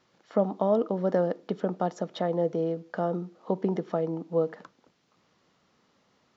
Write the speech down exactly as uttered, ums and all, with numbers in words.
from all over the different parts of China. They've come hoping to find work.